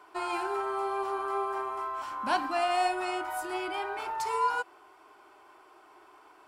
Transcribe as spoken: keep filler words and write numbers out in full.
But where it's leading me to